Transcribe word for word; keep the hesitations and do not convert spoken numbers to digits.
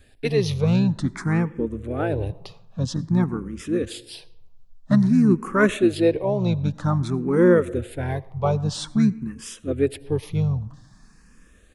It is vain to trample the violet, as it never resists, and he who crushes it only becomes aware of the fact by the sweetness of its perfume.